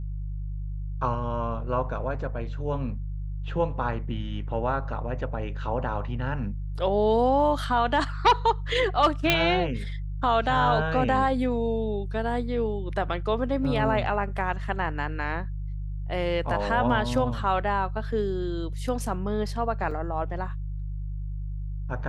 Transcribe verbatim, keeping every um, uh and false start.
เออเรากะว่าจะไปช่วงช่วงปลายปีเพราะว่ากะว่าจะไปเขาน์ดาวน์ที่นั่นโอ้เขาดาวโอเคใช่เขาดาใช่วก็ได้อยู่ก็ได้อยู่แต่มันก็ไม่ได้เอมีอะไรออลังการขนาดนั้นนะเอออ๋อแต่ถ้ามาช่วงเขาดาวก็คือช่วงซัมเมอร์ชอบอากาศร้อนๆไหมล่ะอากาศ